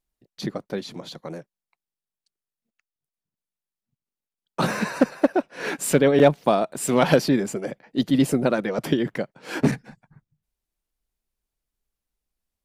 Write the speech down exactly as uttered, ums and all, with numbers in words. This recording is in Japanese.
違ったりしましたかね。それはやっぱ素晴らしいですね。イギリスならではというか。